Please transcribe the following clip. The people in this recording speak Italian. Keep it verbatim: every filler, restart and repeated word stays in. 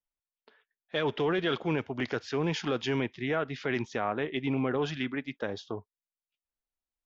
È autore di alcune pubblicazioni sulla geometria differenziale e di numerosi libri di testo.